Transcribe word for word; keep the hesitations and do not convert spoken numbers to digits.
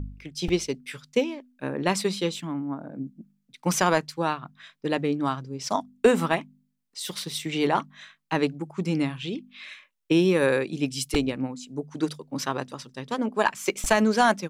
cultiver cette pureté, euh, l'association euh, du conservatoire de l'abeille noire d'Ouessant œuvrait sur ce sujet-là avec beaucoup d'énergie. Et euh, il existait également aussi beaucoup d'autres conservatoires sur le territoire. Donc voilà, c'est, ça nous a interrogés.